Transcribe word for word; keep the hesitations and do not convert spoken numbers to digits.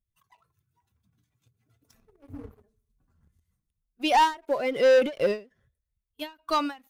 Vi är på en öde ö. Jag kommer